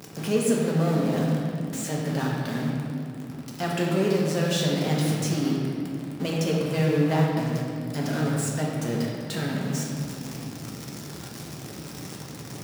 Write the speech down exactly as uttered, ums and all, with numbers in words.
"A case of pneumonia," said the doctor, "after great exertion and fatigue, may take very rapid and unexpected turns."